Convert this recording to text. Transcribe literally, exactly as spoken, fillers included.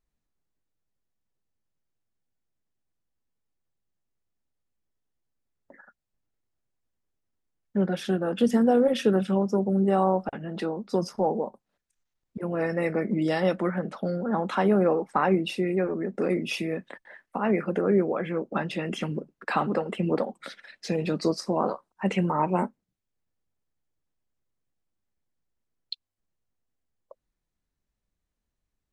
是的，是的，之前在瑞士的时候坐公交，反正就坐错过，因为那个语言也不是很通，然后它又有法语区，又有德语区，法语和德语我是完全听不看不懂、听不懂，所以就坐错了，还挺麻烦。